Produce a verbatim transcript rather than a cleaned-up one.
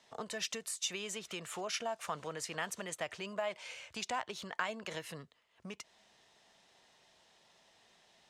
Unterstützt Schwesig den Vorschlag von Bundesfinanzminister Klingbeil, die staatlichen Eingriffen mit